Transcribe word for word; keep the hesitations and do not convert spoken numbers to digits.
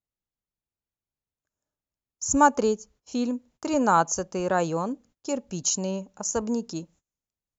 смотреть фильм тринадцатый район кирпичные особняки